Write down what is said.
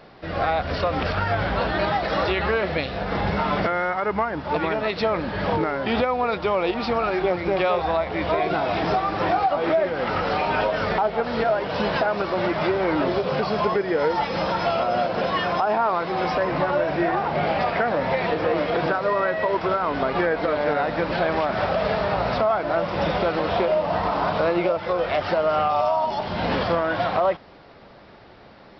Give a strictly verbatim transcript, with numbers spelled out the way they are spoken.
Uh, sons, do you agree with me? Uh, I don't mind. Have you got any children? No. You don't want a daughter. You see one of these fucking girls are like these days. No. How you doing? How come you got like two cameras on the view? This is the video. Uh, I have. I think the same camera as you. Camera? Is, it, is that the one that folds around? Like, yeah, it does. Yeah, yeah. I got the same one. It's alright, man. It's just general shit. And then you got a full S L R. It's alright. I like.